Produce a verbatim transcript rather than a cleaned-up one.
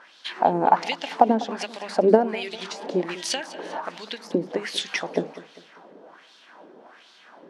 ответов по нашим запросам данные юридические лица будут сняты с учета.